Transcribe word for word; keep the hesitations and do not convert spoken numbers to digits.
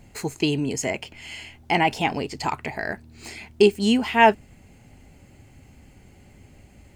theme music, and I can't wait to talk to her. If you have